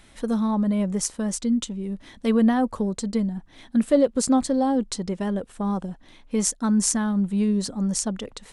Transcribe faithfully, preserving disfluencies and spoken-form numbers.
For the harmony of this first interview, they were now called to dinner, and Philip was not allowed to develop farther his unsound views on the subject of